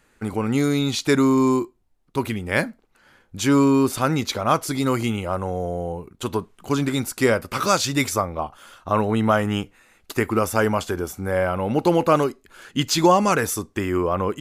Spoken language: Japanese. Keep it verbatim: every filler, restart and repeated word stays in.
この入院してる時にね、じゅうさんにちかな、次の日にあのー、ちょっと個人的に付き合いあった高橋秀樹さんがあのお見舞いに来てくださいましてですね、あのもともとあのいちごアマレスっていうあの